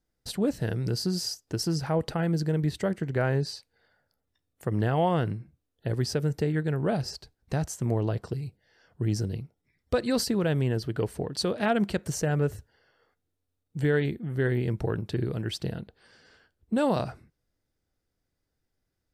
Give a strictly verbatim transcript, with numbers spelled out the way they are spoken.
with him. This is this is how time is going to be structured, guys. From now on, every seventh day you're going to rest. That's the more likely reasoning. But you'll see what I mean as we go forward. So Adam kept the Sabbath. Very, very important to understand. Noah.